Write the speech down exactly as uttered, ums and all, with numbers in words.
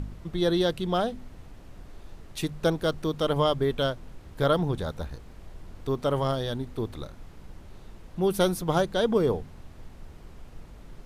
पियरिया की माए। छित्तन का तोतरवा बेटा गरम हो जाता है। तोतरवा यानी तोतला। मुँह संस भाई कै बोयो।